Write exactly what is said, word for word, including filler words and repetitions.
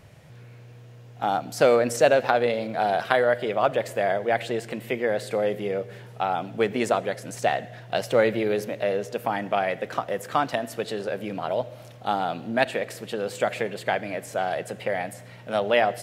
Um, so instead of having a hierarchy of objects there, we actually just configure a story view um, with these objects instead. A story view is, is defined by the co its contents, which is a view model, um, metrics, which is a structure describing its, uh, its appearance, and the layouts